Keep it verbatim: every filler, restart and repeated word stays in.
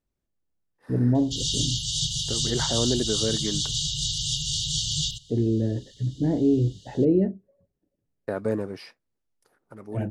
بالمنطق يعني. طب ايه الحيوان اللي بيغير جلده؟ ال... كان اسمها ايه؟ السحلية. تعبان يا باشا. انا بقول